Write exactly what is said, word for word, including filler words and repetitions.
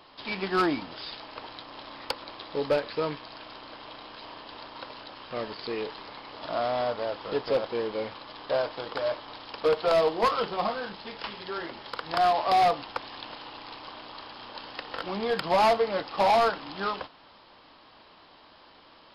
sixty degrees. Pull back some. Hard to see it. Ah, uh, that's okay. It's up there though. That's okay. But uh, water is one hundred sixty degrees. Now, um, when you're driving a car, you're